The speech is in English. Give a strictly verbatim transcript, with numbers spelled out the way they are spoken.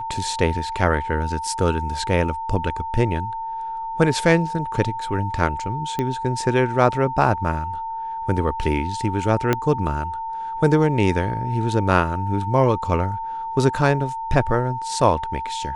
to state his character as it stood in the scale of public opinion. When his friends and critics were in tantrums, he was considered rather a bad man. When they were pleased, he was rather a good man. When they were neither, he was a man whose moral colour was a kind of pepper and salt mixture.